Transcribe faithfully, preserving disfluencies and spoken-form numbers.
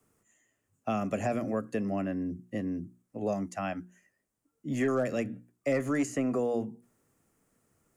um, but haven't worked in one in, in a long time. You're right. Like every single